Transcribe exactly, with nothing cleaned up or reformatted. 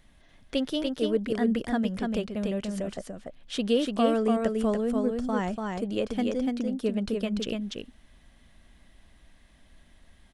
Thinking, Thinking it would be it unbecoming to take no notice, notice of it, she gave, she gave orally, orally the following, the following reply, reply to the attendant to be given to Genji. Genji.